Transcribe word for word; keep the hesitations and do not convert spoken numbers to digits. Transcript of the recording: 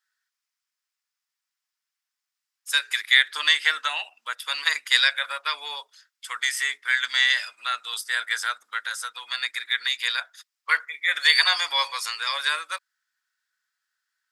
Sir cricket तो नहीं खेलता हूँ, बचपन में खेला करता था वो छोटी सी एक फील्ड में अपना दोस्त यार के साथ, बट ऐसा तो मैंने क्रिकेट नहीं खेला। बट क्रिकेट देखना मैं बहुत पसंद है और ज्यादातर